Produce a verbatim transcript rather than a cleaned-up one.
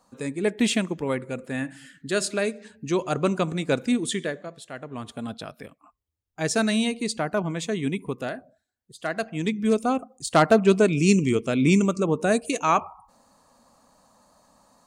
हैं कि इलेक्ट्रीशियन को प्रोवाइड करते हैं, जस्ट लाइक like जो अर्बन कंपनी करती है उसी टाइप का आप स्टार्टअप लॉन्च करना चाहते हो। ऐसा नहीं है कि स्टार्टअप हमेशा यूनिक होता है, स्टार्टअप यूनिक भी होता है और स्टार्टअप जो होता है लीन भी होता है। लीन मतलब होता है कि आप